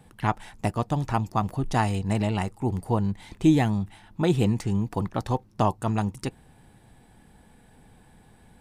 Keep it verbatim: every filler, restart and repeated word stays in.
ครับแต่ก็ต้องทำความเข้าใจในหลายๆกลุ่มคนที่ยังไม่เห็นถึงผลกระทบต่อกำลังที่จะ